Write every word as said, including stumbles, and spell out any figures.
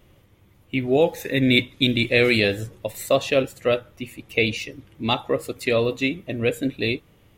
He works in the, in the areas of social stratification, macro-sociology, and recently,